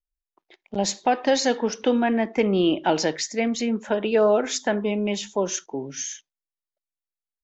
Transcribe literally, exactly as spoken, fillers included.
Les potes acostumen a tenir els extrems inferiors també més foscos.